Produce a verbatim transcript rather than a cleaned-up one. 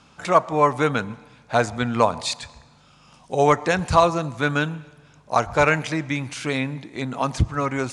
Ultra Power Women has been launched. Over ten thousand women are currently being trained in entrepreneurial